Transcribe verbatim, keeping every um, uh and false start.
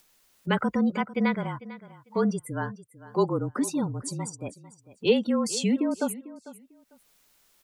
誠に勝手ながら、本日はごごろくじをもちまして営業終了と